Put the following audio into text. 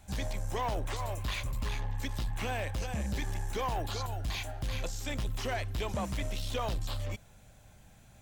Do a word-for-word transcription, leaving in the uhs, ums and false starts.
fifty rolls, fifty plans, fifty goals. A single track, done about fifty shows.